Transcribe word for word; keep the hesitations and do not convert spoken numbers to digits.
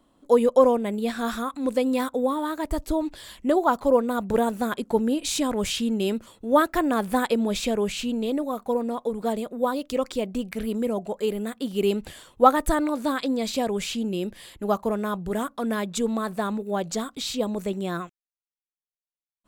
Uyu uronania haha muthenya wa wagatatũ ni gugakorwo na mbura thaa ikumi cia rucini, wa kana thaa imwe cia rucini ni gugakorwo na urugari wa gikiro kia degree mirongo iri na igiri, wa gatano thaa inya cia rucini ni gugakorwo na mbura ona juma thaa mugwanja cia muthenya.